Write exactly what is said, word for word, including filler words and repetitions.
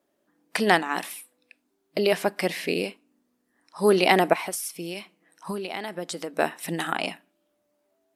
كلنا نعرف اللي أفكر فيه هو اللي أنا بحس فيه، هو اللي أنا بجذبه في النهاية.